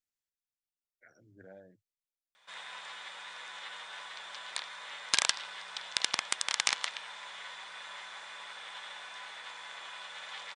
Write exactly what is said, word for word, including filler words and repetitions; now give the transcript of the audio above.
Eh, direi.